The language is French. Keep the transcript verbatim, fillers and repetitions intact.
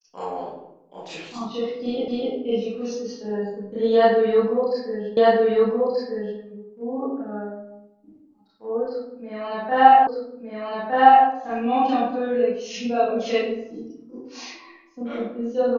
en, en en Turquie. Turquie. Et du coup, c'est ce, cette grillade au yogourt que que j'aime beaucoup, euh, entre autres. Mais on n'a pas, mais on n'a pas, ça me manque un peu la cuisine marocaine ici, du coup. Ça fait plaisir